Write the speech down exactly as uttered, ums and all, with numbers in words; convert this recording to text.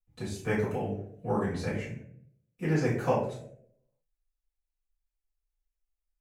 despicable organization. It is a cult.